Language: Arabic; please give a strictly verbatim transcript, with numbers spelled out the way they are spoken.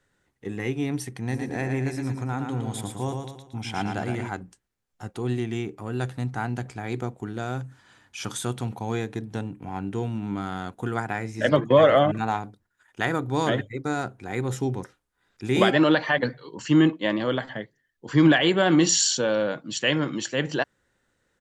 اللي هيجي يمسك النادي الاهلي لازم يكون عنده مواصفات مش عند اي حد. هتقولي ليه؟ اقول لك ان انت عندك لعيبه كلها شخصياتهم قويه جدا، وعندهم آه، كل واحد عايز لعيبه يثبت حاجه في كبار، اه. الملعب. لعيبه كبار، أيوة. لعيبه لعيبه سوبر. ليه؟ وبعدين اقول لك حاجه، وفي من يعني هقول لك حاجه، وفيهم لعيبه مش آه، مش لعيبه مش لعيبه